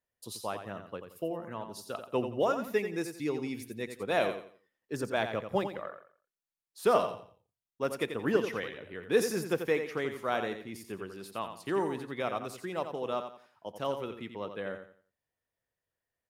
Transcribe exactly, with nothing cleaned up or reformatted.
So slide down, play the four, and all this stuff. The one thing this deal leaves the Knicks without is a backup point guard. So let's get the real trade out here. This is the fake Trade Friday piece de resistance. Here we got on the screen. I'll pull it up. I'll tell it for the people out there.